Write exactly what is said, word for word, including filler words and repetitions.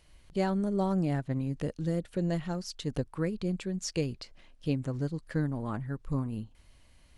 Down the long avenue that led from the house to the great entrance gate came the Little Colonel on her pony.